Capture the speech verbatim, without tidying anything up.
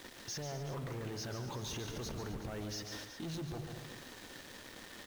Ese año realizaron conciertos por el país y su